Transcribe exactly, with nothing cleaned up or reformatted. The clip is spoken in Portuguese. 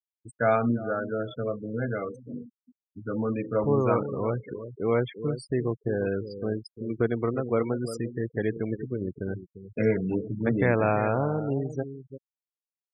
Ficar a amizade, eu acho ela bem legal, assim. Já mandei pra Pô, alguns eu amigos. acho, eu acho que eu sei qual que é essa, mas não tô lembrando agora, mas eu sei que a letra é muito bonita, né? É muito bonito. Aquela amizade.